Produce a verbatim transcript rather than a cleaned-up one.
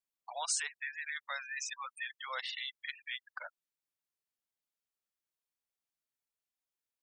Com certeza ele vai fazer esse roteiro que eu achei perfeito, cara.